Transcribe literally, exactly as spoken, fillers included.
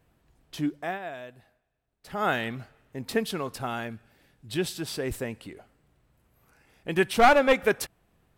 to add time, intentional time, just to say thank you. And to try to make the time